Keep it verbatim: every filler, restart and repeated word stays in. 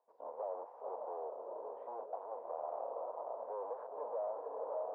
אבל שיר אהבה ולך תדע